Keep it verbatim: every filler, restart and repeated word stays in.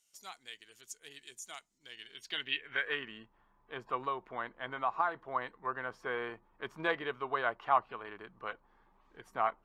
It's not negative. It's eight. It's not negative. It's going to be the eighty is the low point, and then the high point we're going to say it's negative the way I calculated it, but it's not